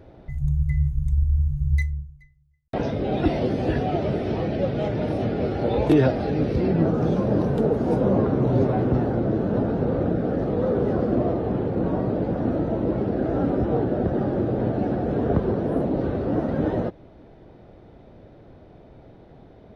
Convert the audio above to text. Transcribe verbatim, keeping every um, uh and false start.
فيها